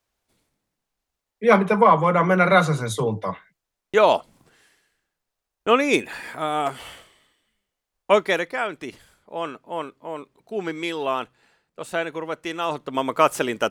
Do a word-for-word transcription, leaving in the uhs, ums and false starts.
Ihan miten vaan, voidaan mennä Räsäsen suuntaan. Joo. No niin, äh, oikeudenkäynti on, on, on kuumimmillaan. Tuossa ennen kuin ruvettiin nauhoittamaan, mä katselin tätä